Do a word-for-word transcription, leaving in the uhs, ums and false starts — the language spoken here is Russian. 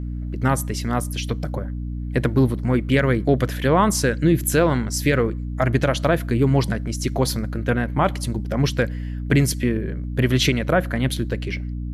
пятнадцатый, семнадцатый, что-то такое. Это был вот мой первый опыт фриланса. Ну и в целом сферу арбитраж трафика, ее можно отнести косвенно к интернет-маркетингу, потому что, в принципе, привлечение трафика, они абсолютно такие же.